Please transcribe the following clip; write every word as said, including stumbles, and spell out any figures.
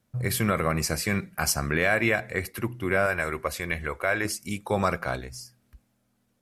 Es una organización asamblearia estructurada en agrupaciones locales y comarcales.